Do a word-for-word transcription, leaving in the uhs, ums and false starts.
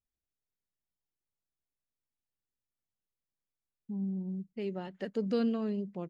हम्म, सही बात है, तो दोनों इम्पोर्टेंट